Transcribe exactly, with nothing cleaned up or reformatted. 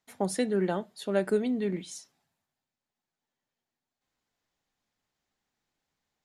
français de l'Ain, sur la commune de Lhuys.